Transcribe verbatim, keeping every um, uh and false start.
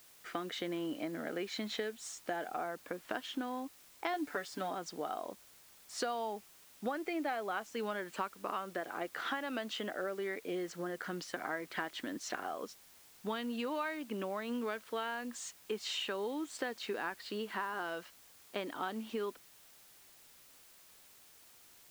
functioning in relationships that are professional and personal as well. So one thing that I lastly wanted to talk about that I kind of mentioned earlier is when it comes to our attachment styles. When you are ignoring red flags, it shows that you actually have an unhealed